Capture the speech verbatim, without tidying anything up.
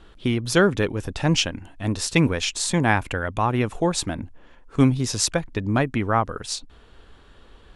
He observed it with attention, and distinguished soon after a body of horsemen, whom he suspected might be robbers.